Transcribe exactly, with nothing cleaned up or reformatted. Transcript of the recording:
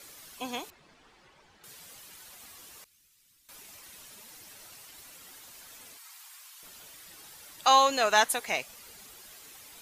Mhm. Oh, no, that's okay.